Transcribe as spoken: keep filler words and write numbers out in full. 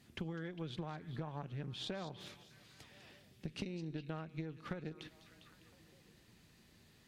to where it was like God himself. The king did not give credit